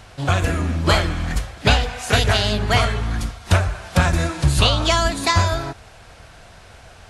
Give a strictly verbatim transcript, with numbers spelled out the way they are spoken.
Mexican work. Sing your song.